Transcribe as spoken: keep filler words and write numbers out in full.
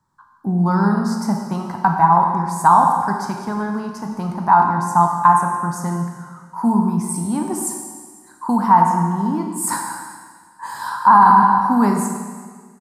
learned to think about yourself, particularly to think about yourself as a person who receives, who has needs, um, who is